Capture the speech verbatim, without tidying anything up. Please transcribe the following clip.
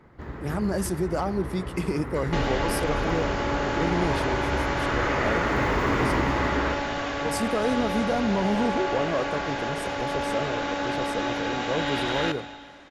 يا عم اسف، ايه ده؟ اعمل فيك ايه؟ طيب هو بص يا اخويا، ايه ماشي ماشي مش مشكله، عادي عادي بسيطه. بسيطه ايه؟ ما في دم اهو. وانا وقتها كنت لسه حداشر سنه ولا اتناشر سنه، فاهم؟ برضه صغير.